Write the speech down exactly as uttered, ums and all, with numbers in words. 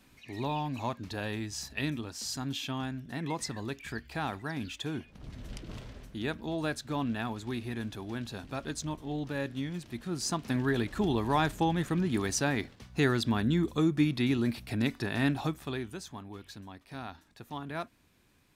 Long hot days, endless sunshine, and lots of electric car range too. Yep, all that's gone now as we head into winter, but it's not all bad news because something really cool arrived for me from the U S A. Here is my new O B D Link connector, and hopefully this one works in my car. To find out,